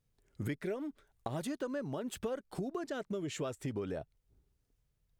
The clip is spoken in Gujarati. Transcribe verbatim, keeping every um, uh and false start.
વિક્રમ! આજે તમે મંચ પર ખૂબ જ આત્મવિશ્વાસથી બોલ્યા!